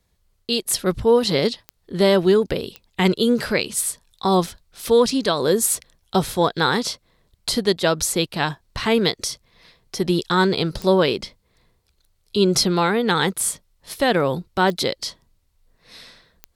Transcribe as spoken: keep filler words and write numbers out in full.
It's reported there will be an increase of forty dollars a fortnight to the job seeker payment to the unemployed in tomorrow night's federal budget.